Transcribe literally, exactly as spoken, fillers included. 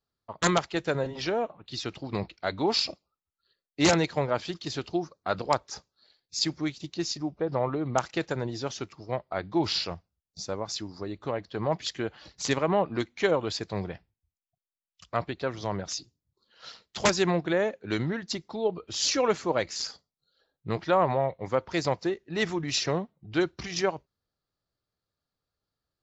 Alors, un market analyzer qui se trouve donc à gauche et un écran graphique qui se trouve à droite. Si vous pouvez cliquer s'il vous plaît dans le market analyzer se trouvant à gauche, savoir si vous le voyez correctement puisque c'est vraiment le cœur de cet onglet. Impeccable, je vous en remercie. Troisième onglet, le multicourbe sur le Forex. Donc là, on va présenter l'évolution de plusieurs